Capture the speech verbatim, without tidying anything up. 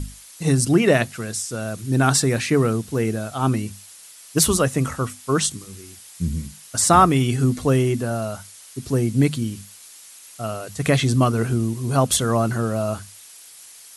his lead actress, uh, Minase Yashiro, who played uh, Ami, this was, I think, her first movie. Mm-hmm. Asami, who played uh, who played Miki, uh, Takeshi's mother, who who helps her on her uh,